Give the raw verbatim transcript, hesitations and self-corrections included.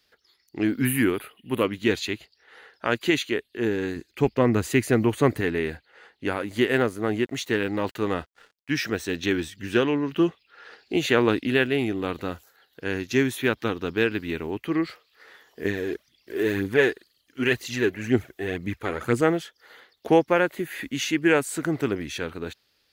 e, üzüyor. Bu da bir gerçek. Ha, keşke e, toplamda seksen doksan T L'ye ya en azından yetmiş T L'nin altına düşmese ceviz güzel olurdu. İnşallah ilerleyen yıllarda e, ceviz fiyatları da belirli bir yere oturur. E, e, ve üretici de düzgün e, bir para kazanır. Kooperatif işi biraz sıkıntılı bir iş arkadaşlar.